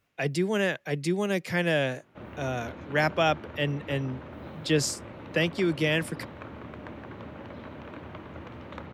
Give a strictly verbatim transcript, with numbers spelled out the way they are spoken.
I do want to I do want to kind of uh, wrap up and and just thank you again for